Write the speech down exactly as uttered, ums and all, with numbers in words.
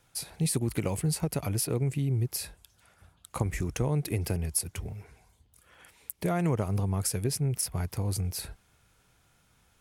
nicht so gut gelaufen ist, hatte alles irgendwie mit Computer und Internet zu tun. Der eine oder andere mag es ja wissen, zweitausendsechs